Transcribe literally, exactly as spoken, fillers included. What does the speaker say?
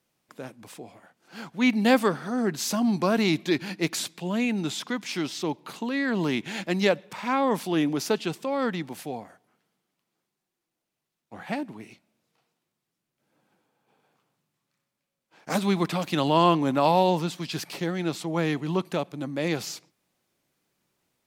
that before. We'd never heard somebody to explain the Scriptures so clearly and yet powerfully and with such authority before. Or had we? As we were talking along and all this was just carrying us away, we looked up and Emmaus